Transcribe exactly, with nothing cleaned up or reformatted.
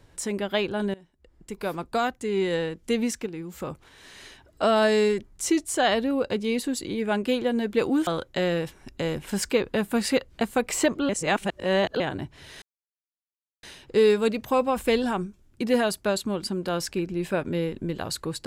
tænker reglerne, det gør mig godt, det er det, vi skal leve for. Og øh, tit så er det jo, at Jesus i evangelierne bliver udfordret af, af, forske- af, for, af for eksempel af lærerne, øh, hvor de prøver at fælde ham i det her spørgsmål, som der er sket lige før med, med Lars Gustav.